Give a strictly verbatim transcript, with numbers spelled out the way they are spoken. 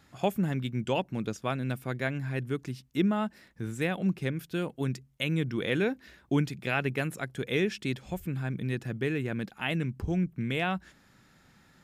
Hoffenheim gegen Dortmund, das waren in der Vergangenheit wirklich immer sehr umkämpfte und enge Duelle. Und gerade ganz aktuell steht Hoffenheim in der Tabelle ja mit einem Punkt mehr